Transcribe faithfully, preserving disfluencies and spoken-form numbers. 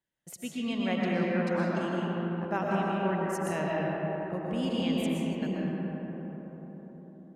Speaking in Red Deer, we were talking about the importance of obedience in the